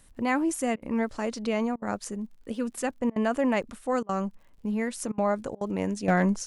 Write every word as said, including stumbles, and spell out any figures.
But now he said, in reply to Daniel Robson, that he would step in another night before long and hear some more of the old man's yarns.